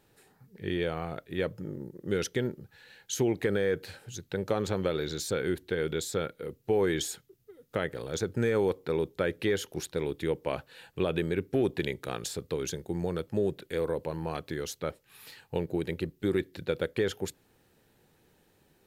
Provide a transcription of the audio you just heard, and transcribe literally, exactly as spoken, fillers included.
ja, ja myöskin sulkeneet sitten kansainvälisessä yhteydessä pois kaikenlaiset neuvottelut tai keskustelut jopa Vladimir Putinin kanssa, toisin kuin monet muut Euroopan maat, josta on kuitenkin pyritty tätä keskustelua